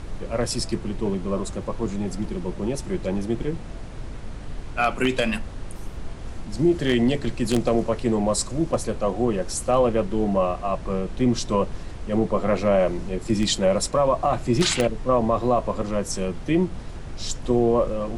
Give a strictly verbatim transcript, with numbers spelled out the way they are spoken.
Расійскі палітолог беларускае паходжанне Дзмітрый Балкунец. Прывітанне, Дзмітрый. А, прывітанне. Дзмітрый некалькі дзён таму пакінуў Маскву пасля таго, як стала вядома аб тым, што яму пагражае фізічная расправа, а фізічная расправа магла пагражаць тым, што